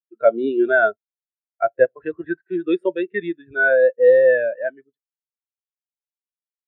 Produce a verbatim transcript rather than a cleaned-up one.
do caminho, né? Até porque eu acredito que os dois são bem queridos, né? É, é amigo